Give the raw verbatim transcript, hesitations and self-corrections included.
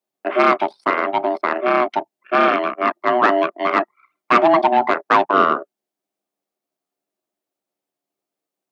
ห้าจุดสามจนถึงสามห้าจุดห้านะครับทั้งวันนะครับตอนที่มันจะมีโอกาสไปต่อ